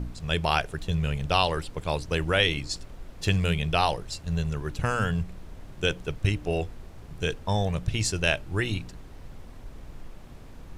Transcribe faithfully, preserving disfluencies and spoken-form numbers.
and they buy it for ten million dollars because they raised ten million dollars. And then the return that the people that own a piece of that REIT